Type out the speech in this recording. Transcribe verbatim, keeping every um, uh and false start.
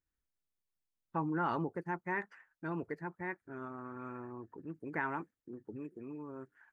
Không, nó ở một cái tháp khác, nó ở một cái tháp khác, ờ, cũng cũng cao lắm, cũng cũng